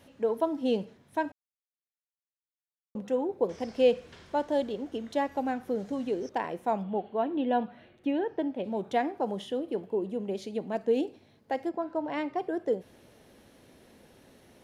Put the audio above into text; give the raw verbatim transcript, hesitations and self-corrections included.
Đỗ Văn Hiền, Phan trú quận Thanh Khê. Vào thời điểm kiểm tra, công an phường thu giữ tại phòng một gói ni lông chứa tinh thể màu trắng và một số dụng cụ dùng để sử dụng ma túy. Tại cơ quan công an, các đối tượng